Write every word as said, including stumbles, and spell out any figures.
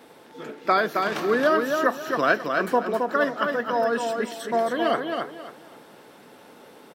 Daeth fwyaf siocled yn boblogaidd adeg oes Victoria.